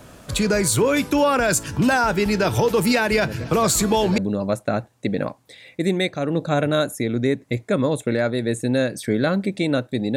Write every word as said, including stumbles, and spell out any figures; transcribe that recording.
A partir das oito horas, na Avenida Rodoviária, próximo ao... තිබුණු අවස්ථාත් තිබෙනවා. ඉතින් මේ කරුණු කාරණා සියලු දේත් එක්කම ඕස්ට්‍රේලියාවේ වෙසෙන ශ්‍රී ලාංකිකයින් අත්විඳින